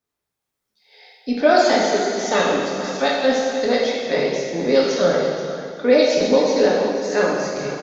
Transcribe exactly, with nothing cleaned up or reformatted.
He processes the sounds of fretless electric bass in real time, creating a multi-level soundscape.